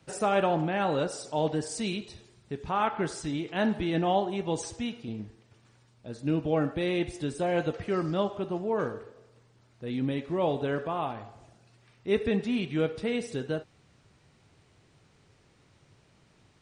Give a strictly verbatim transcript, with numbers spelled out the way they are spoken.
aside all malice, all deceit, hypocrisy, envy, and all evil speaking. As newborn babes desire the pure milk of the word, that you may grow thereby. If indeed you have tasted that